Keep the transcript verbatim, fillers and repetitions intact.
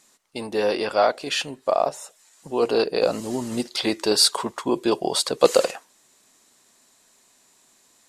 In der irakischen Ba'ath wurde er nun Mitglied des Kulturbüros der Partei.